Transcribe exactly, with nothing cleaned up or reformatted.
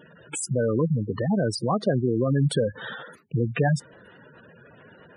So looking at the data, so a lot of times we'll run into the gas